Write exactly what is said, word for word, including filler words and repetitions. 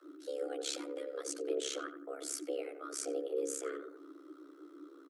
He who had shed them must have been shot or speared while sitting in his saddle.